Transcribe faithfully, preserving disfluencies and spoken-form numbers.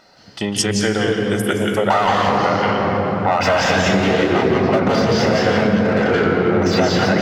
quince cero desde temporada.